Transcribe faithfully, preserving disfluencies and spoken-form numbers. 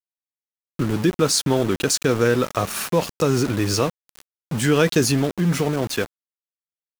Le déplacement de Cascavel à Fortaleza durait quasiment une journée entière.